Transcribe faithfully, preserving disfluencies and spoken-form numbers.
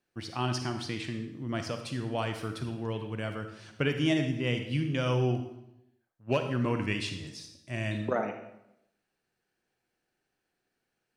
honest conversation with myself to your wife or to the world or whatever. But at the end of the day, you know what your motivation is. And right.